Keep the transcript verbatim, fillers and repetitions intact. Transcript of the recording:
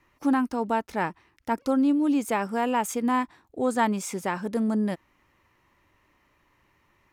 खुनांथाव बाथ्रा डाक्टरनि मुलि जाहोआ लासेना अजानिसो जाहोदोंमोननो.